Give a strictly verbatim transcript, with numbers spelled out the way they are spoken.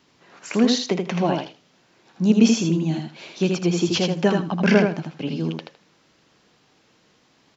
Слышь ты, тварь, не беси меня, я тебя сейчас дам обратно в приют.